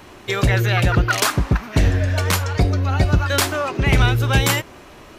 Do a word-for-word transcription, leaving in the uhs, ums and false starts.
वो कैसे आएगा बताओ। दोस्तों अपने हिमांशु भाई हैं।